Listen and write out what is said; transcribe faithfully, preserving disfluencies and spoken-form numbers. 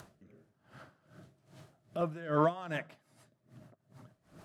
of the ironic